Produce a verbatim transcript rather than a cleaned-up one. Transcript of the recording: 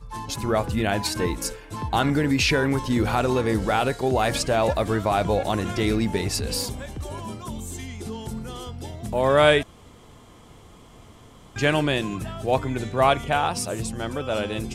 throughout the United States. I'm going to be sharing with you how to live a radical lifestyle of revival on a daily basis. All right. Gentlemen, welcome to the broadcast. I just remembered that I didn't